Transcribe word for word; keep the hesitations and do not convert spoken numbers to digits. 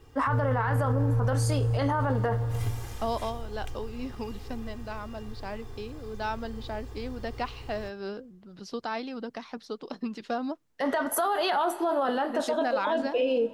اللي حضر العزا ومين ما حضرش، ايه الهبل ده؟ اه اه لا قوي. والفنان ده عمل مش عارف ايه، وده عمل مش عارف ايه، وده كح ب- بصوت عالي، وده كح بصوت انت فاهمة. انت بتصور ايه اصلا، ولا انت شاغل ركبنا دماغك العزا بايه؟